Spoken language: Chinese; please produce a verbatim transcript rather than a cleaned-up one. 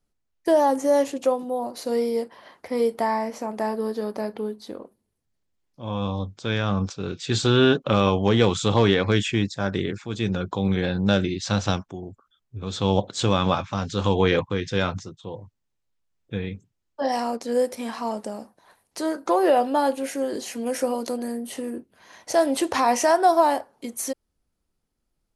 对啊，现在是周末，所以可以待，想待多久待多久。哦，这样子，其实呃，我有时候也会去家里附近的公园那里散散步，有时候吃完晚饭之后，我也会这样子做。对。对啊，我觉得挺好的。就是公园嘛，就是什么时候都能去。像你去爬山的话，一次。